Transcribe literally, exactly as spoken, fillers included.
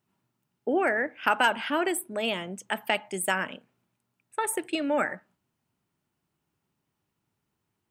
Or how about how does land affect design? Plus a few more.